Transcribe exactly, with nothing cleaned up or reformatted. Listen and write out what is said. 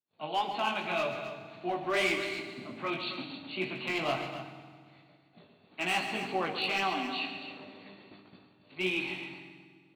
A long time ago, four braves approached Chief Akela and asked him for a challenge. The